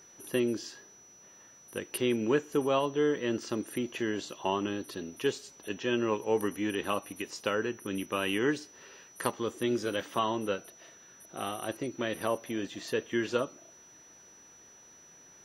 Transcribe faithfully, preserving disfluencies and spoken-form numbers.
things that came with the welder and some features on it, and just a general overview to help you get started when you buy yours. A couple of things that I found that uh, I think might help you as you set yours up.